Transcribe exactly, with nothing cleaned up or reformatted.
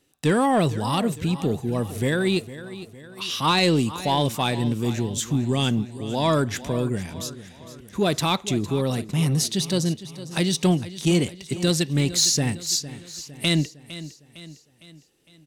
There are a lot of people who are very highly qualified individuals who run large programs who I talk to who are like, man, this just doesn't, I just don't get it. It doesn't make sense. And